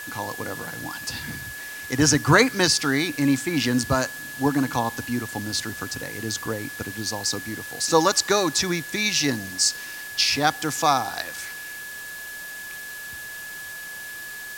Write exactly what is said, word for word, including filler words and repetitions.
call it whatever I want. It is a great mystery in Ephesians, but we're going to call it the beautiful mystery for today. It is great, but it is also beautiful. So let's go to Ephesians chapter five.